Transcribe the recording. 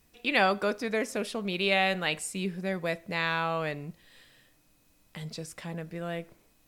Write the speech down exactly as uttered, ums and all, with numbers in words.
you know, go through their social media and like see who they're with now and and just kind of be like,